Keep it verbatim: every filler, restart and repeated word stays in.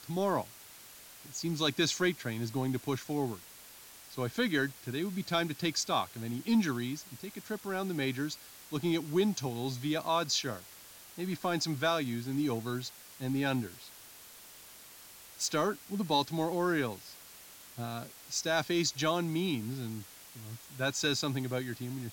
tomorrow. It seems like this freight train is going to push forward. So I figured today would be time to take stock of any injuries and take a trip around the majors looking at win totals via OddsShark. Maybe find some values in the overs and the unders. Start with the Baltimore Orioles. Uh, staff ace John Means, and you know, that says something about your team when you're